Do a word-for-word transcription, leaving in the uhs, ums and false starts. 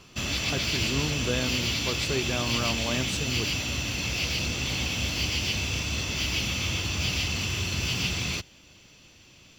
I presume then, let's say down around Lansing would...